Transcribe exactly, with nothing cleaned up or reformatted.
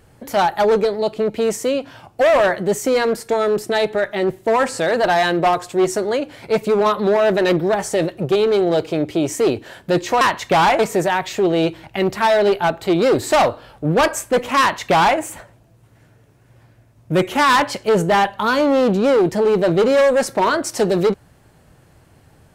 Uh, elegant looking P C, or the C M Storm Sniper Enforcer that I unboxed recently if you want more of an aggressive gaming looking P C. The choice, guys, is actually entirely up to you. So what's the catch, guys? The catch is that I need you to leave a video response to the video